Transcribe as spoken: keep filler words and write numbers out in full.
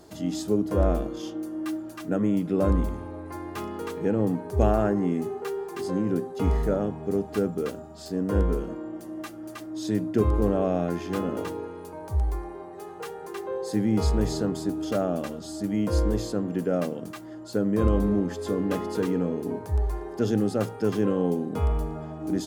Cítíš svou tvář na mý dlani, jenom páni zní do ticha pro tebe, si nebe, jsi dokonalá žena. Jsi víc, než jsem si přál, jsi víc, než jsem kdy dal, jsem jenom muž, co nechce jinou, vteřinu za vteřinou,